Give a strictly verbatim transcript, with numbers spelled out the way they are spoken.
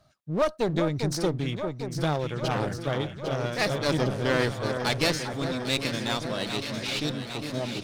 what they're doing can still be valid or valid, right? Uh, that's, that's a very, I guess when you make an announcement like this, you shouldn't perform the